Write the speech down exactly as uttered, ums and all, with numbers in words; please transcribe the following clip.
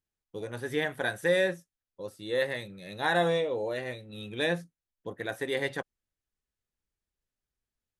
porque no sé si es en francés o si es en, en árabe o es en inglés, porque la serie es hecha